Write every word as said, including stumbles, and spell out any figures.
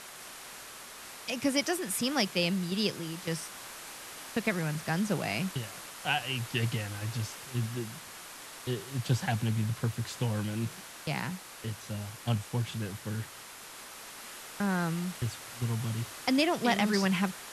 Because it doesn't seem like they immediately just took everyone's guns away. Yeah. I, again, I just it, it, it just happened to be the perfect storm, and yeah, it's uh, unfortunate for um his little buddy. And they don't let and everyone have